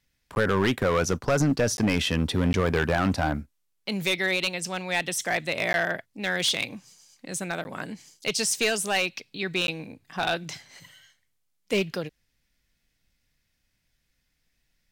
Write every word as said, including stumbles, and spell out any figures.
Puerto Rico is a pleasant destination to enjoy their downtime. Invigorating is one way I describe the air. Nourishing is another one. It just feels like you're being hugged. They'd go to